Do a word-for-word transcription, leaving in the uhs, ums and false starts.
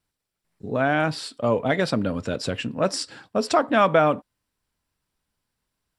Last, oh, I guess I'm done with that section. Let's let's talk now about